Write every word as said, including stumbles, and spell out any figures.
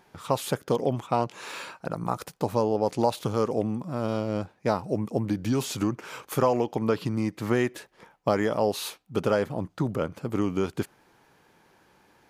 gassector omgaan. En dat maakt het toch wel wat lastiger om, uh, ja, om, om die deals te doen. Vooral ook omdat je niet weet waar je als bedrijf aan toe bent. Ik bedoel, de, de